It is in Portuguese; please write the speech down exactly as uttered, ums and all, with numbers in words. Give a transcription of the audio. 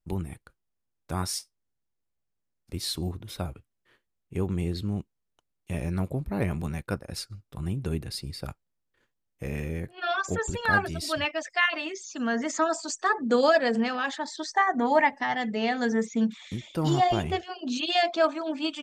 boneca. Então, assim, absurdo, sabe? Eu mesmo é, não compraria uma boneca dessa. Tô nem doido assim, sabe? É Nossa senhora, são complicadíssimo. bonecas caríssimas e são assustadoras, né? Eu acho assustadora a cara delas, assim. Então, E aí rapaz, teve um dia que eu vi um vídeo